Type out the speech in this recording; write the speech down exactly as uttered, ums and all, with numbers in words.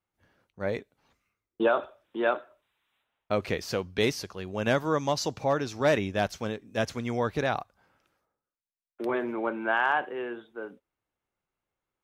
right? Yep, yep. Okay, so basically, whenever a muscle part is ready, that's when it, that's when you work it out. When when that is the